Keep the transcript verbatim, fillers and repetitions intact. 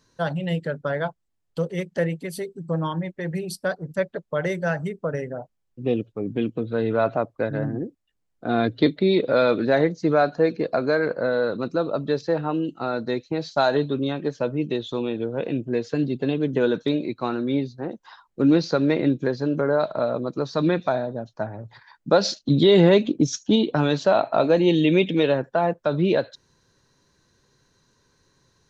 ही नहीं कर पाएगा। तो एक तरीके से इकोनॉमी पे भी इसका इफेक्ट पड़ेगा ही पड़ेगा। बिल्कुल बिल्कुल सही बात आप कह रहे हम्म। हैं। अ, क्योंकि अ, जाहिर सी बात है कि अगर अ, मतलब अब जैसे हम अ, देखें सारी दुनिया के सभी देशों में जो है इन्फ्लेशन, जितने भी डेवलपिंग इकोनॉमीज हैं उनमें सब में इन्फ्लेशन बड़ा अ, मतलब सब में पाया जाता है। बस ये है कि इसकी हमेशा अगर ये लिमिट में रहता है तभी अच्छा